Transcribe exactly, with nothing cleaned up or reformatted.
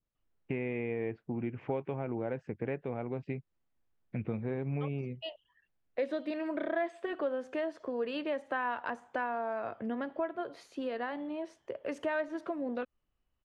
que descubrir fotos a lugares secretos, algo así. Entonces es muy, Eso tiene un resto de cosas que descubrir y hasta, hasta, no me acuerdo si era en este, es que a veces confundo,